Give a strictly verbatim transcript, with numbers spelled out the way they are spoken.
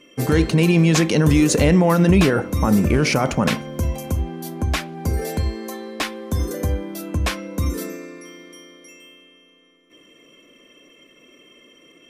Great Canadian music, interviews, and more in the new year on the Earshot twenty.